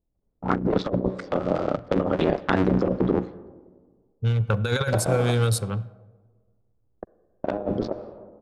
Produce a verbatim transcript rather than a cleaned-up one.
عندي إصابة في في ظهري، يعني عندي انزلاق غضروفي. مم. طب ده جالك بسبب ايه مثلا؟ آه، بصراحة